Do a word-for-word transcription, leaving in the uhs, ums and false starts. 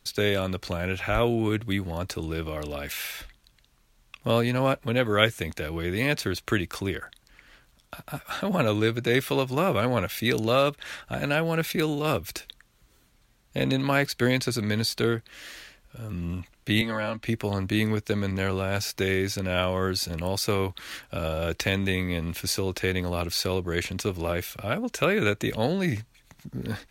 stay on the planet, how would we want to live our life? Well, you know what? Whenever I think that way, the answer is pretty clear. I, I want to live a day full of love. I want to feel love, and I want to feel loved. And in my experience as a minister, um, being around people and being with them in their last days and hours, and also uh, attending and facilitating a lot of celebrations of life, I will tell you that the only